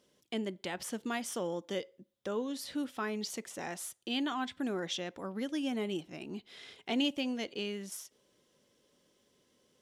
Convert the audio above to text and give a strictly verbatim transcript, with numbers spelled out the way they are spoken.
in the depths of my soul that those who find success in entrepreneurship, or really in anything, anything that is